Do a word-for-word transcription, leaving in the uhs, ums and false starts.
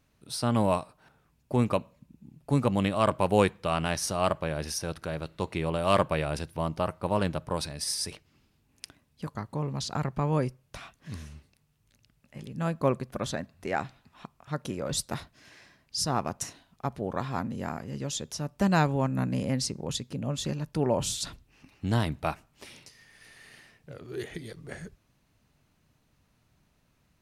sanoa, kuinka, kuinka moni arpa voittaa näissä arpajaisissa, jotka eivät toki ole arpajaiset, vaan tarkka valintaprosessi? Joka kolmas arpa voittaa. Mm-hmm. Eli noin kolmekymmentä prosenttia hakijoista saavat apurahan, ja, ja jos et saa tänä vuonna, niin ensi vuosikin on siellä tulossa. Näinpä.